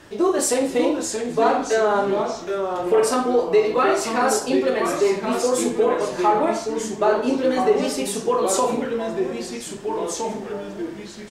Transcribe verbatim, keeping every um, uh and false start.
We do the same thing, but um, for example, the device has implements the V four support on hardware, but implements the V six support on software.